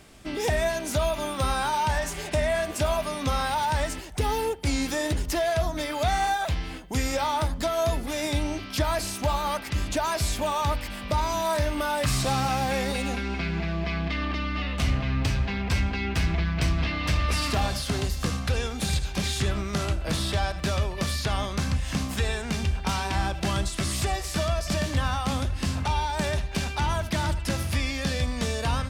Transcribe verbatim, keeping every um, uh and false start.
Hands over my eyes, hands over my eyes. Don't even tell me where we are going. Just walk, just walk by my side. It starts with a glimpse, a shimmer, a shadow of something I had once was senseless, and now I, I've got the feeling that I'm